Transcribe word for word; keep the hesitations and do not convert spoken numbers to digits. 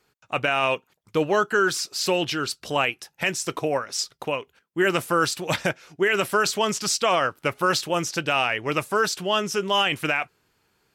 about the workers' soldiers' plight. Hence the chorus, quote, "We are the first, we are the first ones to starve, the first ones to die. We're the first ones in line for that